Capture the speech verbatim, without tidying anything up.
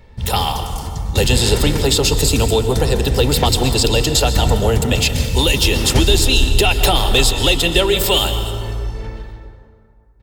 Com. Legends is a free-to-play social casino void where prohibited. Play responsibly. Visit legends dot com for more information. Legends with a Z dot com is legendary fun.